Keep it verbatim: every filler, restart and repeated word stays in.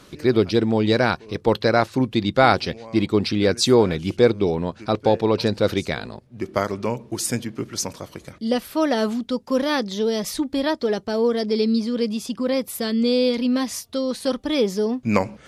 e credo germoglierà e porterà frutti di pace, di riconciliazione, di perdono al popolo centrafricano. La folla ha avuto coraggio e ha superato la paura delle misure di sicurezza. Ne è rimasto sorpreso? No.